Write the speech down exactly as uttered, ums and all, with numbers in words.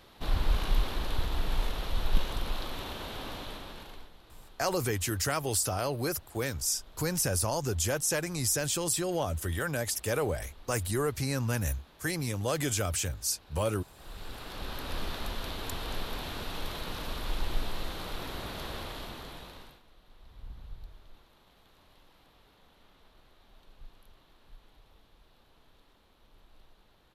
Elevate your travel style with Quince. Quince has all the jet-setting essentials you'll want for your next getaway, like European linen, premium luggage options, butter.